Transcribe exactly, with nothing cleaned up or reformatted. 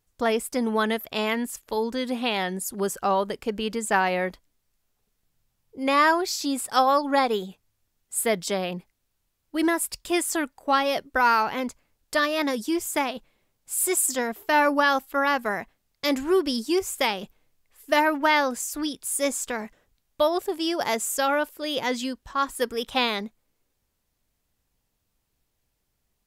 placed in one of Anne's folded hands was all that could be desired. "Now she's all ready," said Jane. "We must kiss her quiet brow, and, Diana, you say, 'Sister, farewell forever,' and Ruby, you say, 'Farewell, sweet sister,' both of you as sorrowfully as you possibly can."